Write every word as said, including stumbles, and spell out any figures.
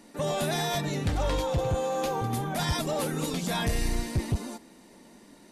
Poético, revolution.